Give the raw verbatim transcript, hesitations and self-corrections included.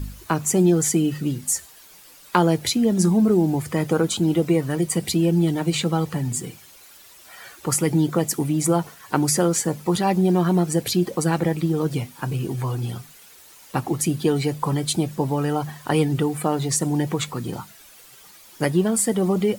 a cenil si jich víc. Ale příjem z humrů mu v této roční době velice příjemně navyšoval penzi. Poslední klec uvízla a musel se pořádně nohama vzepřít o zábradlí lodě, aby ji uvolnil. Pak ucítil, že konečně povolila a jen doufal, že se mu nepoškodila. Zadíval se do vody